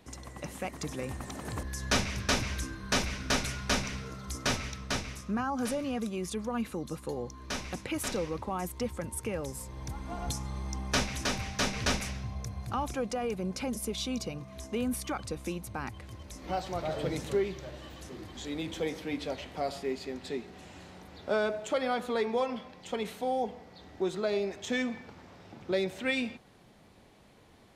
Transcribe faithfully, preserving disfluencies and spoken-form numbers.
effectively. Mal has only ever used a rifle before. A pistol requires different skills. After a day of intensive shooting, the instructor feeds back. Pass mark is twenty-three, so you need twenty-three to actually pass the A C M T. Uh, twenty-nine for lane one, twenty-four was lane two, lane three.